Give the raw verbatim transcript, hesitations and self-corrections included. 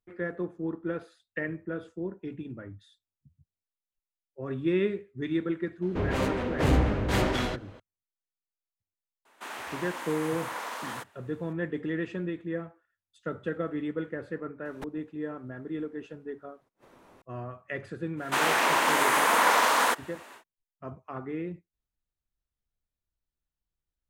है तो four plus ten plus four eighteen bytes, और ये वेरिएबल के थ्रू ठीक है। तो अब देखो हमने डिक्लेरेशन देख लिया, स्ट्रक्चर का वेरिएबल कैसे बनता है वो देख लिया, मेमोरी एलोकेशन देखा, एक्सेसिंग मेमोरी ठीक है। अब आगे